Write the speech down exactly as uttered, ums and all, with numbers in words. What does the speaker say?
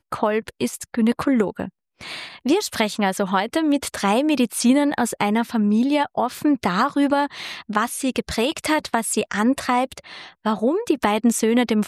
Kolb ist Gynäkologe. Wir sprechen also heute mit drei Medizinern aus einer Familie offen darüber, was sie geprägt hat, was sie antreibt, warum die beiden Söhne dem